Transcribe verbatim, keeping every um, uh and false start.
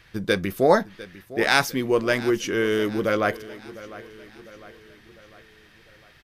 did that before. They asked me what language uh, would I like to